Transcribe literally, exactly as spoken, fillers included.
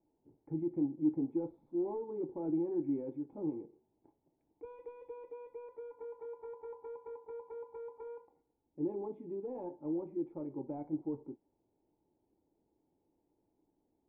because you can you can just slowly apply the energy as you're tonguing it. And then once you do that, I want you to try to go back and forth.